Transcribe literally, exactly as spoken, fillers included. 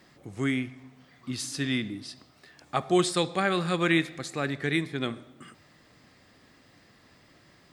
вы исцелились. Апостол Павел говорит в послании к Коринфянам,